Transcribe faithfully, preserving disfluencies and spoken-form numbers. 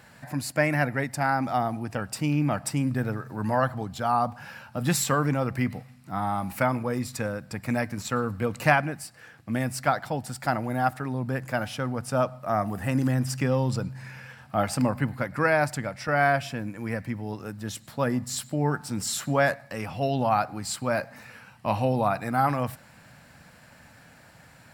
From Spain, I had a great time um, with our team. Our team did a remarkable job of just serving other people. Um, found ways to, to connect and serve, build cabinets. My man Scott Coltis kind of went after it a little bit, kind of showed what's up um, with handyman skills. And uh, some of our people cut grass, took out trash, and we had people that just played sports and sweat a whole lot. We sweat a whole lot. And I don't know if